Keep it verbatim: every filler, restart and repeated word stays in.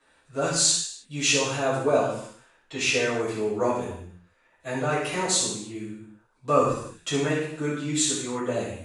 Thus you shall have wealth to share with your robin, and I counsel you both to make good use of your day.